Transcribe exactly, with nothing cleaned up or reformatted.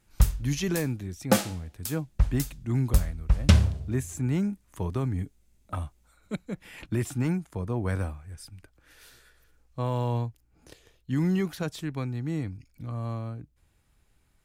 뉴질랜드 싱어송라이터죠. 빅 룽가의 노래 Listening for the mu- 아, Listening for the weather 였습니다. 어, 육육사칠 번님이 어,